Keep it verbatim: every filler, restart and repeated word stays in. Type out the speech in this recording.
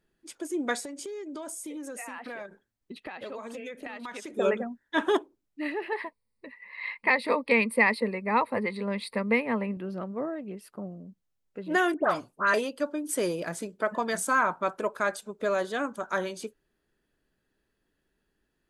Tipo assim, bastante O que docinhos, que você assim, acha pra... de Eu cachorro gosto de ver quente? Você filme acha que fica mastigando. legal? Cachorro quente, você acha legal fazer de lanche também, além dos hambúrgueres com pra gente? Não, então, aí que eu pensei, assim, pra começar, pra trocar, tipo, pela janta, a gente